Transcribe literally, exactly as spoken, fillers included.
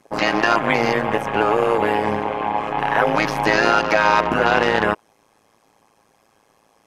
In the wind that's blowing, and we've still got blood in our